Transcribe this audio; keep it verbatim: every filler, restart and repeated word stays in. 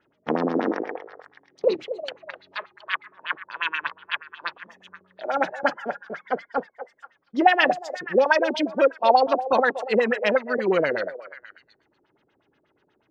Yes! Why don't you put all the farts in everywhere?